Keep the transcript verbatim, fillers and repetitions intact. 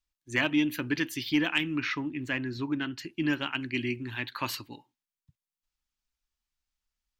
Serbien verbittet sich jede Einmischung in seine sogenannte innere Angelegenheit Kosovo.